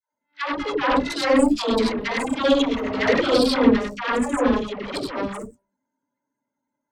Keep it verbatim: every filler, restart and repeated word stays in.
Statisticians aim to estimate the variation in responses among individuals.